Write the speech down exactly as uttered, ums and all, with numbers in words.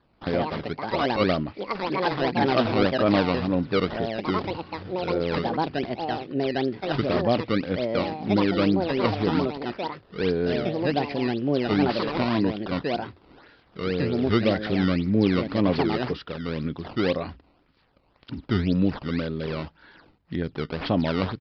Hajatarkka elämä. Ahra kanavahan on perustettu sitä varten, että meidän ohjelmat hyväksynnän muilla kanavilla suoraan. Hyväksynnän muilla kanavilla, koska ne on niinku suoraan puhu muslimeille ja, ja tuota, samalla